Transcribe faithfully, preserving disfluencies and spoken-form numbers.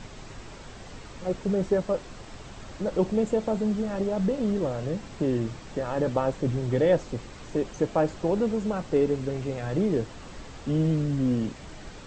Aí comecei a fa... Não, eu comecei a fazer engenharia A B I lá, né? Que, que é a área básica de ingresso. Você faz todas as matérias da engenharia e